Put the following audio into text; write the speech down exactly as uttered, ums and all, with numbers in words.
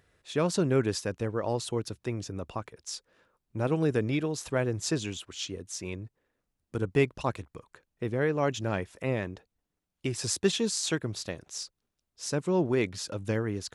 She also noticed that there were all sorts of things in the pockets. Not only the needles, thread, and scissors which she had seen, but a big pocketbook, a very large knife, and a suspicious circumstance, several wigs of various